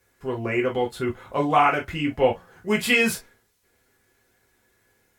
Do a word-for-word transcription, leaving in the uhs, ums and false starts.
relatable to a lot of people, which is